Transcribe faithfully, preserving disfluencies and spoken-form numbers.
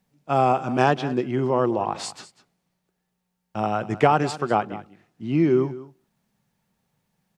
uh, imagine that you are lost, uh, that God has forgotten you. You